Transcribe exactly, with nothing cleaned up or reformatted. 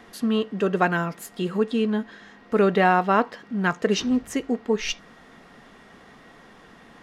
osmi do dvanácti hodin prodávat na tržnici u pošty.